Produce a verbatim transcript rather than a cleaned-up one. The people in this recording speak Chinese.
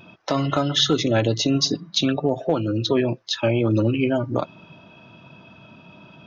当刚射进来的精子经过获能作用，才有能力让卵